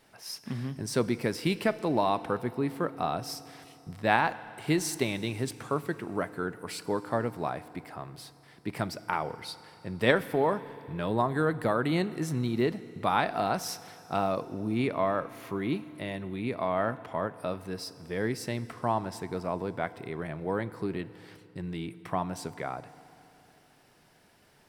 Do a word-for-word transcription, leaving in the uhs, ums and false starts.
Mm-hmm. And so because he kept the law perfectly for us, that his standing, his perfect record or scorecard of life becomes, becomes ours. And therefore, no longer a guardian is needed by us. Uh, we are free, and we are part of this very same promise that goes all the way back to Abraham. We're included in the promise of God.